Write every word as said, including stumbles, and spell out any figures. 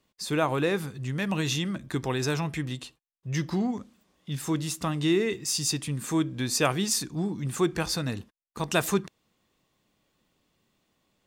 Cela relève du même régime que pour les agents publics. Du coup, il faut distinguer si c'est une faute de service ou une faute personnelle. Quand la faute